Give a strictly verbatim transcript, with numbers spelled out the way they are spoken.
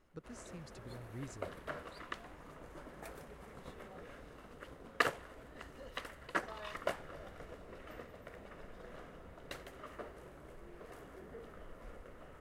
but this seems to be unreasonable.